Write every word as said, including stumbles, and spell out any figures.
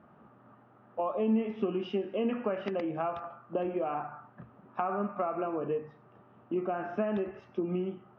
or any solution, any question that you have that you are having problem with it, you can send it to me